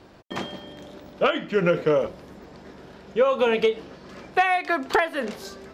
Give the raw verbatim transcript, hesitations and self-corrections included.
Thank you, Nicker. You're gonna get very good presents.